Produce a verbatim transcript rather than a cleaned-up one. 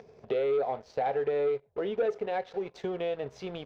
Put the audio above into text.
day on Saturday, where you guys can actually tune in and see me